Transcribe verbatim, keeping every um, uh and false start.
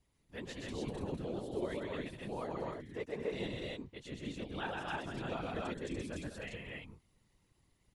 Then she told the whole story and more thick and thin. It should be the last time you got her to do such a thing.